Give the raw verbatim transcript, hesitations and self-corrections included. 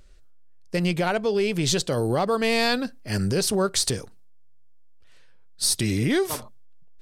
then you got to believe he's just a rubber man, and this works too. Steve?